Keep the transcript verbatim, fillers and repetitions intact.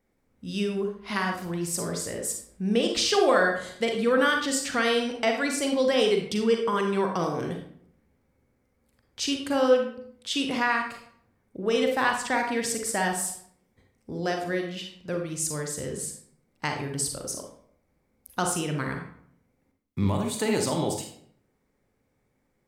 you have resources. Make sure that you're not just trying every single day to do it on your own. Cheat code, cheat hack, way to fast track your success. Leverage the resources at your disposal. I'll see you tomorrow. Mother's Day is almost